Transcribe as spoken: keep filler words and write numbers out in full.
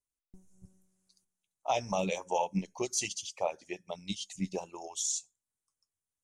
Einmal erworbene Kurzsichtigkeit wird man nicht wieder los.